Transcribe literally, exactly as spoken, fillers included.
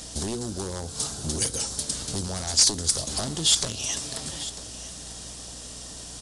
real-world rigor. We want our students to understand